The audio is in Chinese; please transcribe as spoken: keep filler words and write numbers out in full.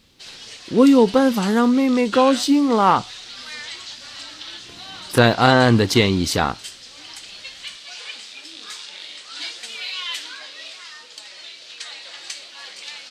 我有办法让妹妹高兴了。在安安的建议下，